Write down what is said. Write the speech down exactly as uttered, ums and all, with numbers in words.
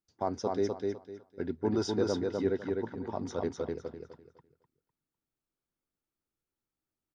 Panzertape, weil die Bundeswehr damit ihre kaputten Panzer repariert.